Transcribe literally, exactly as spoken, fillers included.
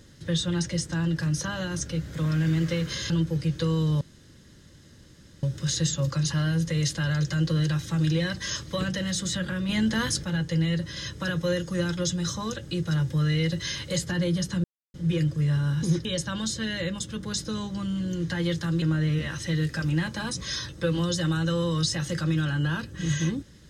Personas que están cansadas, que probablemente están un poquito, pues eso, cansadas de estar al tanto de la familiar, puedan tener sus herramientas para tener, para poder cuidarlos mejor y para poder estar ellas también bien cuidadas. Y estamos, eh, hemos propuesto un taller también de hacer caminatas, lo hemos llamado Se hace camino al andar. Uh-huh.